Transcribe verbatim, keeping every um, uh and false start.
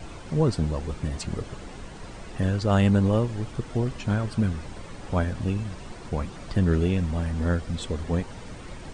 I was in love with Nancy Ripper, as I am in love with the poor child's memory, quietly, quite tenderly in my American sort of way.